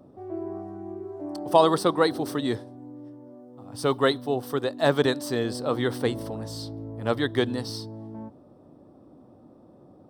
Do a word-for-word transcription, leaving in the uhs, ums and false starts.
Father, we're so grateful for you. Uh, so grateful for the evidences of your faithfulness and of your goodness.